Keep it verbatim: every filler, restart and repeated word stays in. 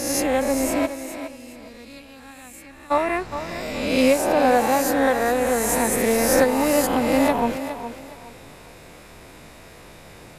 Ahora, y esto la verdad es un verdadero desastre. Estoy muy descontenta con